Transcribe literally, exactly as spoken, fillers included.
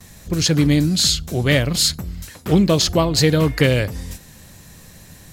procediments oberts, un dels quals era el que